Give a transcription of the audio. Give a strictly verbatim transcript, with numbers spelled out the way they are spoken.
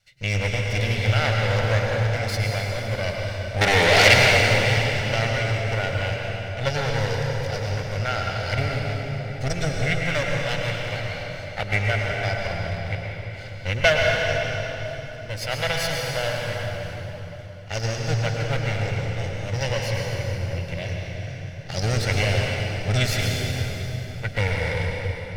நீ மட்டும் திரும்பிங்கன்னா அவங்க வருவாங்க செய்வாங்கிற ஒரு இல்லாமல் இருக்கிறாங்க. அல்லது ஒரு அது எப்படின்னா அறிவு புரிந்து விழிப்புணர்வு இல்லாமல் இருக்கிறாங்க அப்படின்னு தான் நம்ம பார்க்குறோம். ரெண்டாவது இந்த சமரசம் அது வந்து கட்டுப்பாட்டு மருதவாசி நினைக்கிறேன் அதுவும் சரியாக உறுதி செய்யும். பட்